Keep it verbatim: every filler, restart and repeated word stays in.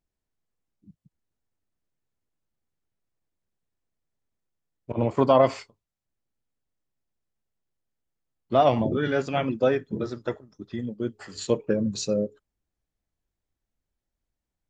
وانا المفروض اعرف. لا، هم قالوا لي لازم اعمل دايت ولازم تاكل بروتين وبيض في الصبح يعني، بس